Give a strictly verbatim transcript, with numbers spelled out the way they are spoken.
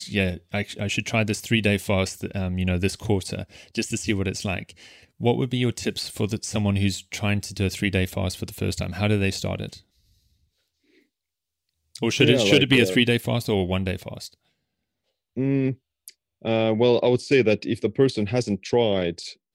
yeah, I, I should try this three-day fast, um, you know, this quarter, just to see what it's like. What would be your tips for the, someone who's trying to do a three-day fast for the first time? How do they start it? Or should yeah, it should like, it be a three-day fast or a one-day fast? Mm, uh, well, I would say that if the person hasn't tried